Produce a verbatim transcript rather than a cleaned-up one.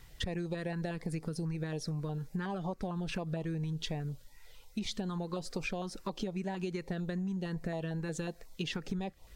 s erővel rendelkezik az univerzumban. Nála hatalmasabb erő nincsen. Isten a magasztos az, aki a világegyetemben mindent elrendezett, és aki meg